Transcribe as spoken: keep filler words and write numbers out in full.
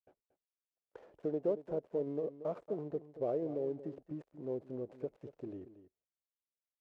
Johnny Dodds hat von achtzehnhundertzweiundneunzig bis neunzehnhundertvierzig gelebt.